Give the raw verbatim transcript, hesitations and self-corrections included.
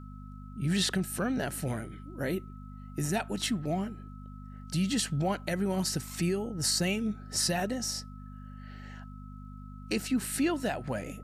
You just confirmed that for him, right? Is that what you want? Do you just want everyone else to feel the same sadness? If you feel that way,